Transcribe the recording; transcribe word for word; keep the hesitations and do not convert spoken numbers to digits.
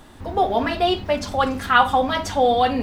ก็บอกว่าไม่ได้ไปชนเขาเขามาชน